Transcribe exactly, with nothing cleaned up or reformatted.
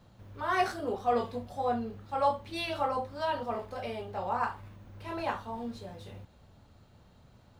ไม่คือหนูเคารพทุกคนเคารพพี่เคารพเพื่อนเคารพตัวเองแต่ว่าแค่ไม่อยากเข้าห้องเชียร์เฉย